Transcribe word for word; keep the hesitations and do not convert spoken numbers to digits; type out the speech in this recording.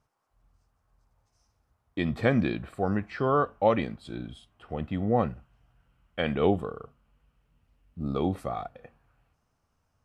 Intended for mature audiences twenty-one and over. Lo-fi.